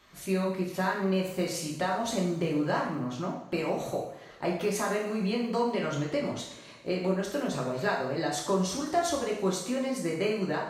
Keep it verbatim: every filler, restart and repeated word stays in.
Quizá necesitamos endeudarnos, ¿no? Pero ojo, hay que saber muy bien dónde nos metemos. Eh, bueno, esto no es algo aislado, ¿eh? Las consultas sobre cuestiones de deuda